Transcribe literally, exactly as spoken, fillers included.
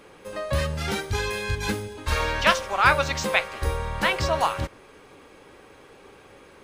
Just what I was expecting. Thanks a lot.